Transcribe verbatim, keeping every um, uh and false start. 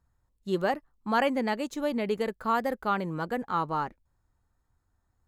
இவர் மறைந்த நகைச்சுவை நடிகர் காதர் கானின் மகன் ஆவார்.